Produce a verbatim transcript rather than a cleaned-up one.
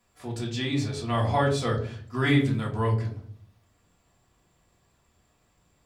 to Jesus, and our hearts are grieved and they're broken.